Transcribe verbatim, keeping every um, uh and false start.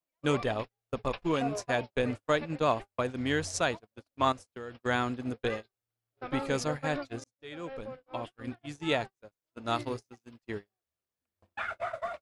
No doubt, the Papuans had been frightened off by the mere sight of this monster aground in the bay, because our hatches stayed open, offering easy access to the Nautilus's interior.